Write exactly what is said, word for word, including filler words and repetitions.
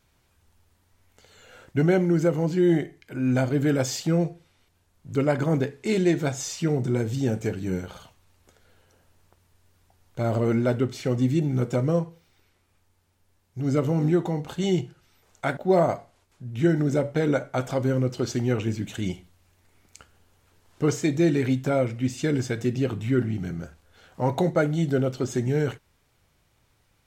De même, nous avons eu la révélation de la grande élévation de la vie intérieure. Par l'adoption divine notamment, nous avons mieux compris à quoi Dieu nous appelle à travers notre Seigneur Jésus-Christ. Posséder l'héritage du ciel, c'est-à-dire Dieu lui-même, en compagnie de notre Seigneur,